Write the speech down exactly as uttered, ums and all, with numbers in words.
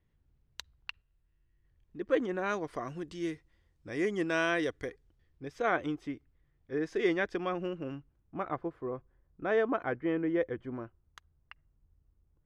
Nnipa nyinaa wɔfa ahodie, na yɛn nyinaa yɛ pɛ. Ne saa nti, ɛsɛ sɛ yɛnya tema honhom ma afoforɔ, na yɛma adwene no yɛ adwuma.